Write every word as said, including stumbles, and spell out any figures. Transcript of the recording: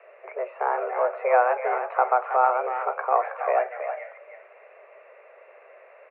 sein, wo Zigaretten und Tabakwaren verkauft werden.